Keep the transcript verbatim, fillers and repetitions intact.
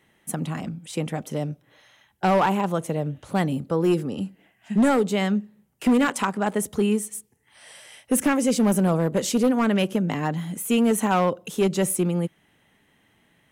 sometime. She interrupted him. Oh, I have looked at him. Plenty. Believe me. No, Jim. Can we not talk about this, please? This conversation wasn't over, but she didn't want to make him mad, seeing as how he had just seemingly